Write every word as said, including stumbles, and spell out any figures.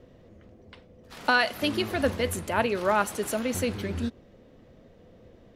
Uh, thank you for the bits, Daddy Ross. Did somebody say drinking?